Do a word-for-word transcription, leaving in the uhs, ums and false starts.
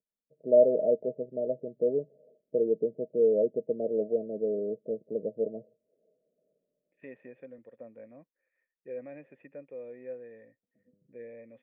Claro, hay cosas malas en todo, pero yo pienso que hay que tomar lo bueno de estas plataformas. Sí, sí, eso es lo importante, ¿no? Y además necesitan todavía de, de